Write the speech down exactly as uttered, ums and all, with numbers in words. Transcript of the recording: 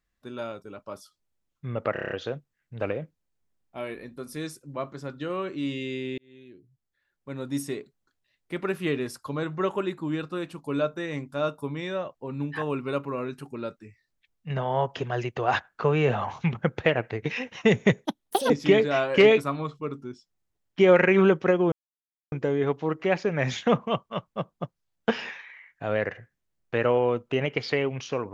te la, te la paso. Me parece. Dale. A ver, entonces voy a empezar yo y bueno, dice, ¿qué prefieres? ¿Comer brócoli cubierto de chocolate en cada comida o nunca volver a probar el chocolate? No, qué maldito asco, viejo. Espérate. Sí, sí, o ¿Qué, sea, qué, empezamos fuertes. qué horrible pregunta, viejo. ¿Por qué hacen eso? A ver, pero tiene que ser un solo